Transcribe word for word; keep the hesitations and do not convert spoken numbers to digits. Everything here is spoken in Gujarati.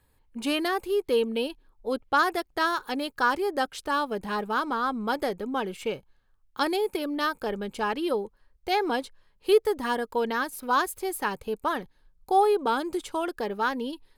જેનાથી તેમને ઉત્પાદકતા અને કાર્યદક્ષતા વધારવામાં મદદ મળશે અને તેમના કર્મચારીઓ તેમજ હિતધારકોના સ્વાસ્થ્ય સાથે પણ કોઈ બાંધછોડ કરવાની